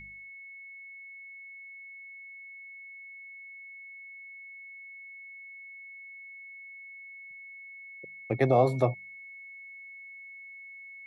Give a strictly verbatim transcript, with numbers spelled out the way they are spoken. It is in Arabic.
فكده قصدك